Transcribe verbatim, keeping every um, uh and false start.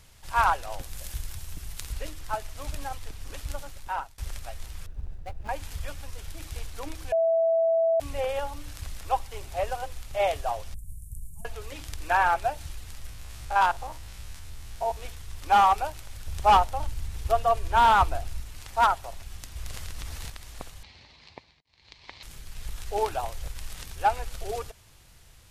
A-Laute sind als sogenanntes mittleres A zu sprechen. Das heißt, Sie dürfen sich nicht den dunklen nähern, noch den helleren Ä-Laut. Also nicht Name, Vater, auch nicht Name, Vater, sondern Name, Vater. O-Laute, langes O